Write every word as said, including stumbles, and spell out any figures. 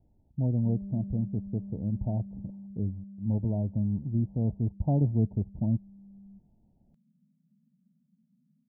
More Than Words campaign for Fit for Impact is mobilizing resources, part of which is points